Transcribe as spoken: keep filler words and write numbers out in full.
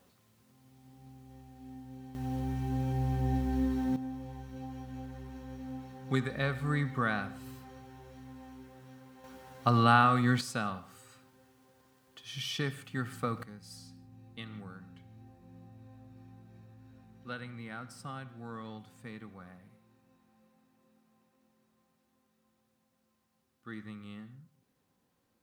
With every breath, allow yourself to shift your focus inward, letting the outside world fade away. Breathing in